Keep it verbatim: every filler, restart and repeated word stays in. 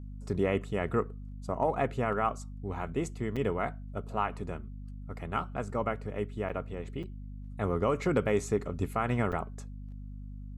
to the A P I group. So all A P I routes will have these two middleware applied to them. Okay, now let's go back to A P I dot P H P and we'll go through the basic of defining a route.